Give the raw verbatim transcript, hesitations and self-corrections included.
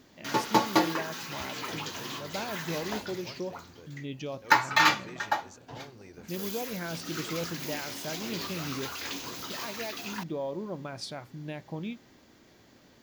اسم ملت معرفی میکنه و بعد داروی خودش رو نجات دهنده نموداری هست که به صورت درصدی نشون میده که اگر این دارو رو مصرف نکنید